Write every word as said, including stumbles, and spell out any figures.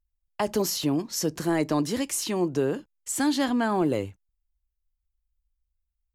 Attention, ce train est en direction de Saint-Germain-en-Laye.